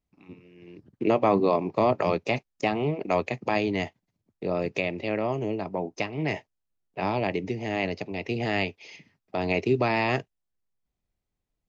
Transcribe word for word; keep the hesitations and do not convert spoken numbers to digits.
Ừm, nó bao gồm có đồi cát trắng, đồi cát bay nè, rồi kèm theo đó nữa là bầu trắng nè. Đó là điểm thứ hai là trong ngày thứ hai. Và ngày thứ ba á,